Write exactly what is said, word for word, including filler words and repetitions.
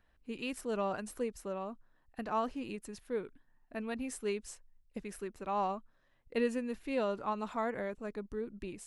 He eats little and sleeps little, and all he eats is fruit. And when he sleeps, if he sleeps at all, it is in the field on the hard earth like a brute beast.